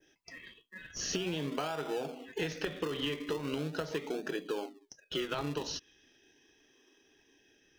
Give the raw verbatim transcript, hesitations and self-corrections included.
Sin embargo, este proyecto nunca se concretó, quedando